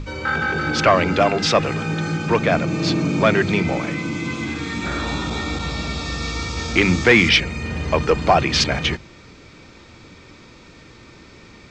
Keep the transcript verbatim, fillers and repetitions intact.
Starring Donald Sutherland, Brooke Adams, Leonard Nimoy. Invasion of the Body Snatchers.